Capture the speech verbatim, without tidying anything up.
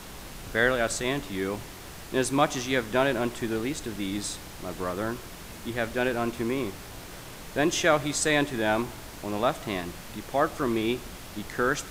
Verily I say unto you, inasmuch as ye have done it unto the least of these, my brethren, ye have done it unto me. Then shall he say unto them on the left hand, Depart from me, ye cursed,